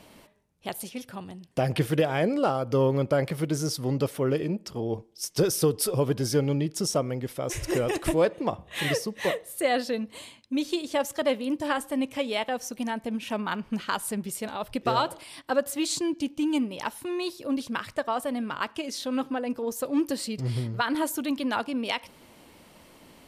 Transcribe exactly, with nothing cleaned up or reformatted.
Herzlich willkommen. Danke für die Einladung und danke für dieses wundervolle Intro. Das, so habe ich das ja noch nie zusammengefasst gehört. Gefällt mir. Finde ich super. Sehr schön. Michi, ich habe es gerade erwähnt, du hast deine Karriere auf sogenanntem charmanten Hass ein bisschen aufgebaut. Ja. Aber zwischen die Dinge nerven mich und ich mache daraus eine Marke ist schon nochmal ein großer Unterschied. Mhm. Wann hast du denn genau gemerkt,